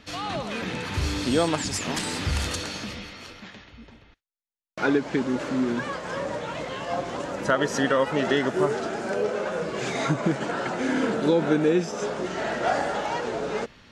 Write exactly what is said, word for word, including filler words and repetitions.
Ja, macht das auch. Alle Pädophilen. Jetzt habe ich sie wieder auf eine Idee gebracht. Robin, echt?